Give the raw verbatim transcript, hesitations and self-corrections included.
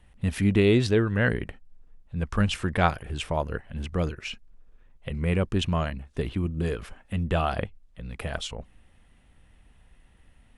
In a few days they were married, and the prince forgot his father and his brothers, and made up his mind that he would live and die in the castle.